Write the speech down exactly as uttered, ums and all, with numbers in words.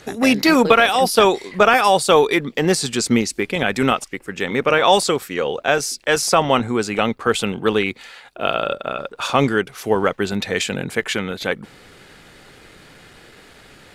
We do, but I also, but I also, it, and this is just me speaking, I do not speak for Jamie, but I also feel, as as someone who as a young person really uh, uh, hungered for representation in fiction, it's like,